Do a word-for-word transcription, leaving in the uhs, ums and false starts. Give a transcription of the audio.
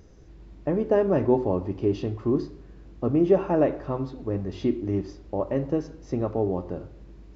every time I go for a vacation cruise a major highlight comes when the ship leaves or enters Singapore water